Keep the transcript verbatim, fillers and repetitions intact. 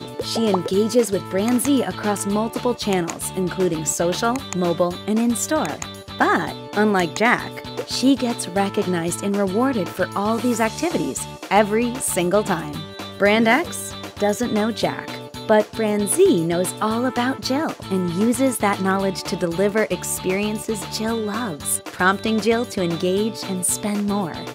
She engages with BrandZ across multiple channels, including social, mobile, and in-store. But, unlike Jack, she gets recognized and rewarded for all these activities every single time. Brand X doesn't know Jack, but BrandZ knows all about Jill and uses that knowledge to deliver experiences Jill loves, prompting Jill to engage and spend more.